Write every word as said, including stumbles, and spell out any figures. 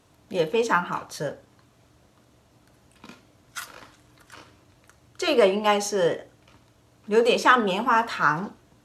也非常好吃。这个应该是有点像棉花糖